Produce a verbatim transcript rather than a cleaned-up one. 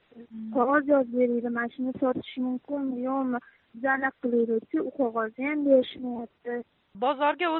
qog'oz yozib beraylik, mashina sotish mumkinmi yo'qmi, bizlar qilaylikchi, u qog'ozni ham berishmayapti. Bozorga